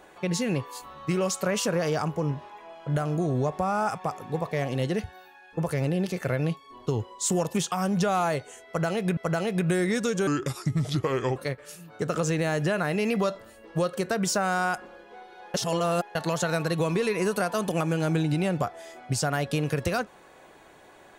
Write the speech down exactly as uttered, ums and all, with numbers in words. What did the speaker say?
Oke, di sini nih. Di Lost Treasure ya, ya ampun. Pedang gua apa? Apa? Gua pakai yang ini aja deh. Gua pakai yang ini, ini kayak keren nih. Tuh, Swordfish anjay. Pedangnya gede, pedangnya gede gitu, coy. Anjay, oke. Okay. Kita ke sini aja. Nah, ini ini buat buat kita bisa solar Lost Treasure yang tadi gua ambilin itu ternyata untuk ngambil-ngambil ginian, Pak. Bisa naikin critical